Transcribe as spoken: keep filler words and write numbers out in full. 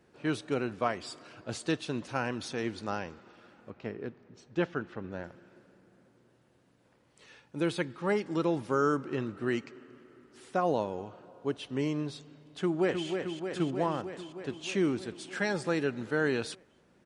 Here's good advice. A stitch in time saves nine. Okay, it's different from that. And there's a great little verb in Greek, thelo, which means to wish, to, wish, to, to want, to, to choose. It's translated in various